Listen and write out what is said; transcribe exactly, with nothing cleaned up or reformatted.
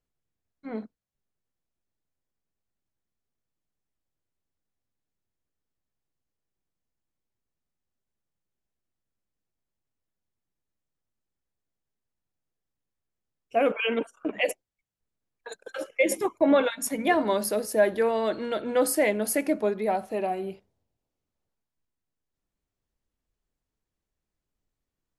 Mm. Claro, pero nosotros, es- esto cómo lo enseñamos, o sea, yo no, no sé, no sé qué podría hacer ahí.